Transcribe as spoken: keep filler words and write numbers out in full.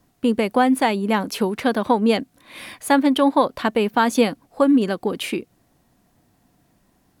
并被关在一辆囚车的后面。三分钟后，他被发现昏迷了过去。